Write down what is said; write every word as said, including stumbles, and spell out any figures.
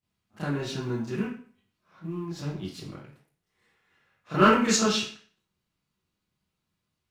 나타내셨는지를 항상 잊지 말아야 돼. 하나님께서